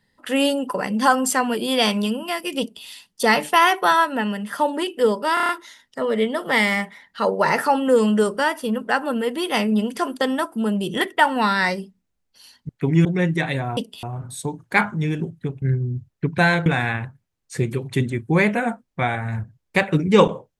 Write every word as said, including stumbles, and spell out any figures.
riêng của bản thân, xong rồi đi làm những ờ, cái việc trái pháp á, mà mình không biết được á, xong rồi đến lúc mà hậu quả không lường được á thì lúc đó mình mới biết là những thông tin đó của mình bị lít ra ngoài. Cũng như cũng lên dạy ờ, ờ, số cách như lúc chúng, chúng ta là sử dụng trình duyệt web đó và cách ứng dụng